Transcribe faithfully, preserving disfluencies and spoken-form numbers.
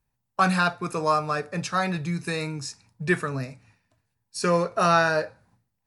unhappy with the lot in life and trying to do things differently. So uh,